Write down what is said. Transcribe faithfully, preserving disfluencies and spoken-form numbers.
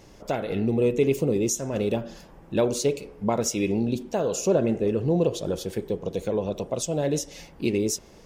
el número de teléfono y de esa manera la URSEC va a recibir un listado solamente de los números a los efectos de proteger los datos personales y de esa